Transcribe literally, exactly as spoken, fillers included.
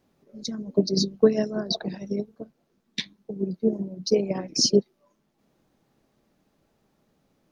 kuryama kugeza ubwo yabazwe harebwa uburyo uyu mubyeyi yakira